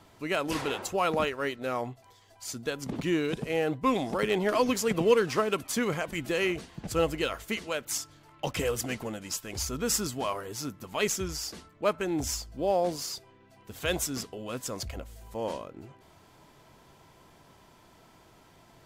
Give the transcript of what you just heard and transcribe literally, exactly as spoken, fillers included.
We got a little bit of twilight right now, so that's good. And boom, right in here. Oh, looks like the water dried up too. Happy day. So we don't have to get our feet wet. Okay, let's make one of these things. So this is what? Well, this is devices, weapons, walls, defenses. Oh, that sounds kind of fun.